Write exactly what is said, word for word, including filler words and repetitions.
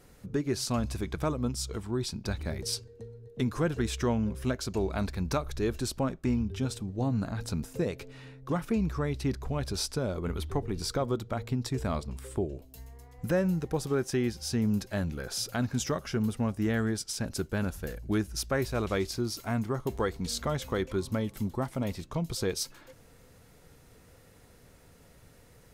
biggest scientific developments of recent decades. Incredibly strong, flexible and conductive despite being just one atom thick, graphene created quite a stir when it was properly discovered back in two thousand four. Then the possibilities seemed endless, and construction was one of the areas set to benefit, with space elevators and record-breaking skyscrapers made from graphinated composites